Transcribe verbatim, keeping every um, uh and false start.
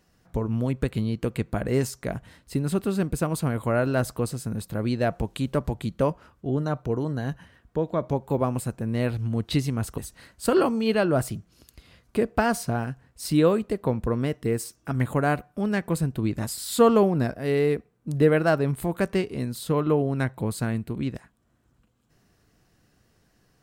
por muy pequeñito que parezca. Si nosotros empezamos a mejorar las cosas en nuestra vida poquito a poquito, una por una, poco a poco vamos a tener muchísimas cosas. Solo míralo así. ¿Qué pasa si hoy te comprometes a mejorar una cosa en tu vida? Solo una. Eh, de verdad, enfócate en solo una cosa en tu vida.